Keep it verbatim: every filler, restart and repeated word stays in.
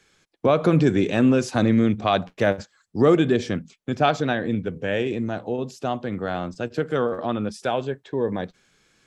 Welcome to the Endless Honeymoon Podcast, Road Edition. Natasha and I are in the Bay in my old stomping grounds. I took her on a nostalgic tour of my